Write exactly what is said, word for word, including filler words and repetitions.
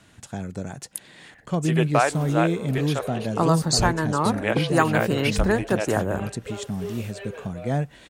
قرار دارد. کابینه سایه امروز بعد از Alla façana nord hi ha una finestra tapiada. پیشنهادی حزب کارگر